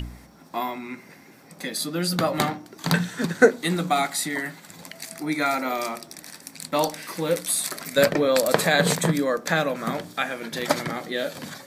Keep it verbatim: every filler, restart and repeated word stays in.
Um, okay, so there's the belt mount. In the box here, we got uh, belt clips that will attach to your paddle mount. I haven't taken them out yet.